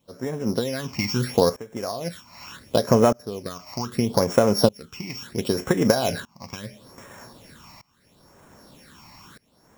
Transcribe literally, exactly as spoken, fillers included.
three hundred thirty-nine pieces for fifty dollars. That comes up to about fourteen point seven cents a piece, which is pretty bad, okay?